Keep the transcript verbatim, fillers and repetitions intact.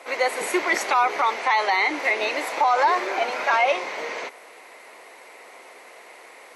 With us a superstar from Thailand. Her name is Paula, and in Thai